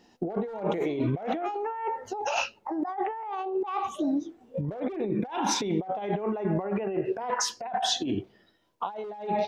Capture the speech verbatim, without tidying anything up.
What do you want to eat? Burger? I want a burger and Pepsi. Burger and Pepsi, but I don't like burger and Pax Pepsi. I like